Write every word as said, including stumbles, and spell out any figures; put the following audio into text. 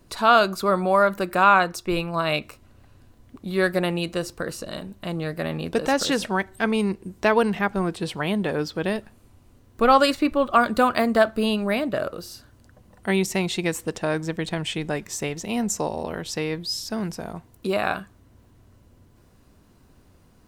tugs were more of the gods being like, you're going to need this person and you're going to need but this But that's person. just, ra- I mean, that wouldn't happen with just randos, would it? But all these people aren't don't end up being randos. Are you saying she gets the tugs every time she, like, saves Ansel or saves so-and-so? Yeah.